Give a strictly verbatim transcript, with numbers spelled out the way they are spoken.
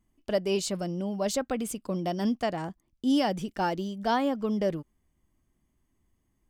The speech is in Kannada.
ಪ್ರದೇಶವನ್ನು ವಶಪಡಿಸಿಕೊಂಡ ನಂತರ ಈ ಅಧಿಕಾರಿ ಗಾಯಗೊಂಡರು.